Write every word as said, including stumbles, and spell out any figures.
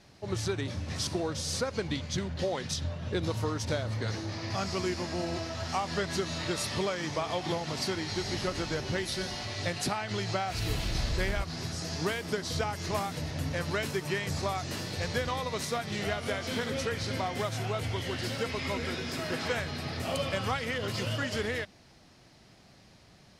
Oklahoma City scores seventy-two points in the first half. Unbelievable offensive display by Oklahoma City just because of their patient and timely basket. They have read the shot clock and read the game clock, and then all of a sudden you have that penetration by Russell Westbrook, which is difficult to defend. And right here, you freeze it here.